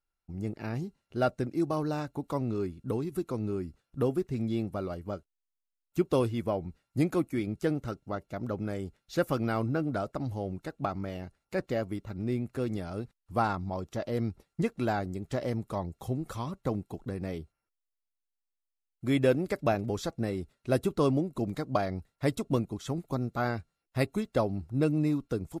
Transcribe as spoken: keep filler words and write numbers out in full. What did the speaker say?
Nhân ái là tình yêu bao la của con người đối với con người, đối với thiên nhiên và loài vật. Chúng tôi hy vọng những câu chuyện chân thật và cảm động này sẽ phần nào nâng đỡ tâm hồn các bà mẹ, các trẻ vị thành niên cơ nhở và mọi trẻ em, nhất là những trẻ em còn khốn khó trong cuộc đời này. Gửi đến các bạn bộ sách này là chúng tôi muốn cùng các bạn hãy chúc mừng cuộc sống quanh ta, hãy quý trọng nâng niu từng phút